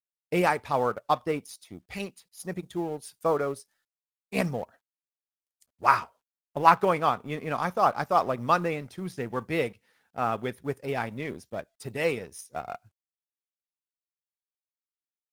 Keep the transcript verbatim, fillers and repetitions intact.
A I-powered updates to Paint, snipping tools, photos, and more. Wow, a lot going on. You, you know, I thought I thought like Monday and Tuesday were big uh, with with A I news, but today is uh,